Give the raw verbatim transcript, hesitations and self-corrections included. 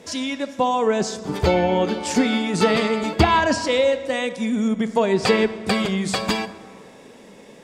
See the forest before the trees, and you gotta say thank you before you say please.